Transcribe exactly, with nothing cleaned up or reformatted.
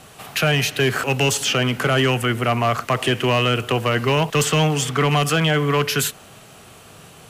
Część tych obostrzeń krajowych w ramach pakietu alertowego to są zgromadzenia i uroczystości